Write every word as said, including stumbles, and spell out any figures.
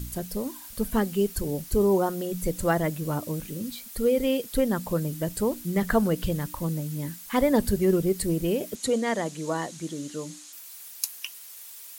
tatu tubangitwo turugamite twa rangi wa orange, twiri twina kona ithatu na kamwe kena kona inya. Hari na tuthiururi twiri twina rangi wa biruiru.